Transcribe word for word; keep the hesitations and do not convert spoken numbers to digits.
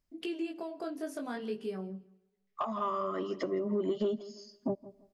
के लिए कौन कौन सा सामान लेके आऊं? हाँ, ये तो मैं भूल ही गई।